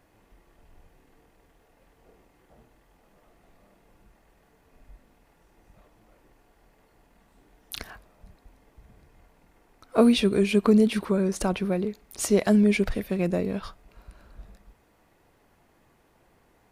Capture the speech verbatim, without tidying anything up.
Ah oui, je, je connais du coup euh, Stardew Valley. C'est un de mes jeux préférés d'ailleurs.